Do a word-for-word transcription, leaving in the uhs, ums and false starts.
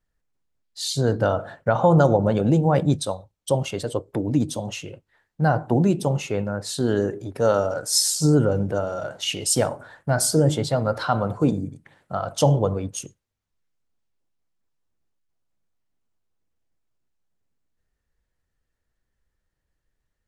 是的，然后呢，我们有另外一种中学叫做独立中学。那独立中学呢，是一个私人的学校。那私人学校呢，他们会以呃中文为主。